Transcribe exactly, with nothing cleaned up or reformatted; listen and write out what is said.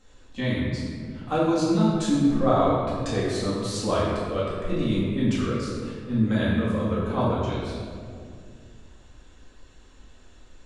James. I was not too proud to take some slight but pitying interest in men of other colleges.